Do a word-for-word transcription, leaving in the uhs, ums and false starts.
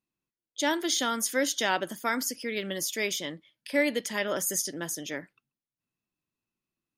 John Vachon's first job at the Farm Security Administration carried the title Assistant Messenger.